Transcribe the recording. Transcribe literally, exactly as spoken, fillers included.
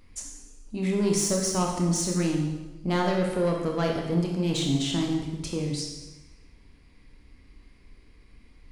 Usually so soft and serene, now they were full of the light of indignation shining through tears.